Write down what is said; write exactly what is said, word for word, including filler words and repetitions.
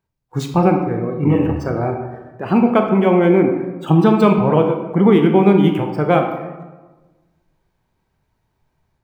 구십 퍼센트예요. 인구 격차가. 한국 같은 경우에는 점점점 벌어져, 그리고 일본은 이 격차가